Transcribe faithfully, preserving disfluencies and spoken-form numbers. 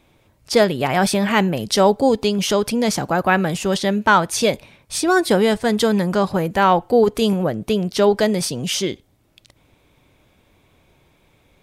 这里啊，要先和每周固定收听的小乖乖们说声抱歉，希望九月份就能够回到固定稳定周更的形式。